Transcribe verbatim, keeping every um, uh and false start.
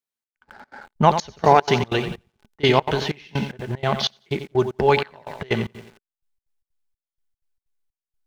Not surprisingly, the opposition had announced it would boycott them.